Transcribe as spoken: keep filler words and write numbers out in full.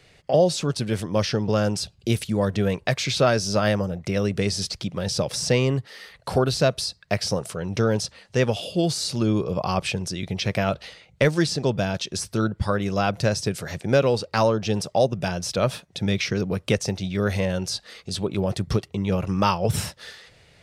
all sorts of different mushroom blends. If you are doing exercise, as I am on a daily basis to keep myself sane, cordyceps, excellent for endurance. They have a whole slew of options that you can check out. Every single batch is third-party lab tested for heavy metals, allergens, all the bad stuff to make sure that what gets into your hands is what you want to put in your mouth.